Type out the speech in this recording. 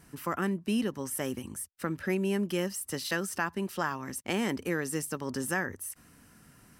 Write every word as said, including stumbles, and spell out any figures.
for unbeatable savings, from premium gifts to show-stopping flowers and irresistible desserts.